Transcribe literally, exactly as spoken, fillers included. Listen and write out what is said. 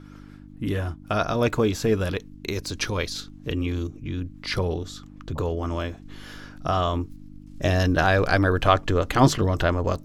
Yeah, I, I like how you say that. It, it's a choice, and you you chose to go one way. Um, and I, I remember talking to a counselor one time about